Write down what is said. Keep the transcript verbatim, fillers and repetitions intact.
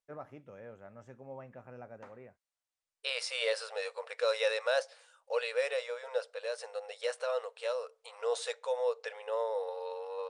Es bajito, ¿eh? O sea, no sé cómo va a encajar en la categoría. Y sí, eso es medio complicado. Y además, Oliveira, yo vi unas peleas en donde ya estaba noqueado y no sé cómo terminó